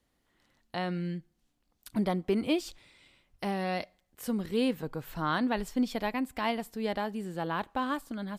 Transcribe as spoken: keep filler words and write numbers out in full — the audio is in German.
Ähm, und dann bin ich äh, zum Rewe gefahren, weil das finde ich ja da ganz geil, dass du ja da diese Salatbar hast und dann hast